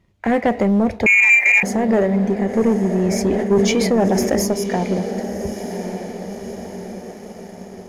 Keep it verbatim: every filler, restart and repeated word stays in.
Agatha è morta durante la saga dei Vendicatori Divisi, fu ucciso dalla stessa Scarlet.